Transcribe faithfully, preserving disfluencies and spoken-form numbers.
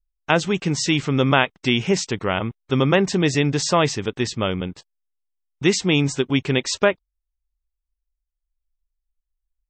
As we can see from the Mach D histogram, the momentum is indecisive at this moment. This means that we can expect